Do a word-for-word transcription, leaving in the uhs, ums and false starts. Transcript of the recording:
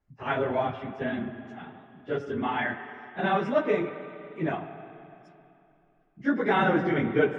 Tyler Washington, uh, Justin Meyer, and I was looking, you know, Drew Pagano is doing good